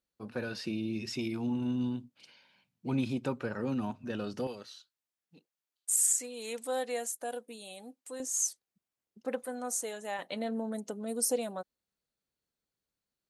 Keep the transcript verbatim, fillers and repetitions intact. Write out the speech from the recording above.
Pero sí, sí, un, un hijito perruno de los dos. Sí, podría estar bien, pues, pero pues no sé, o sea, en el momento me gustaría más.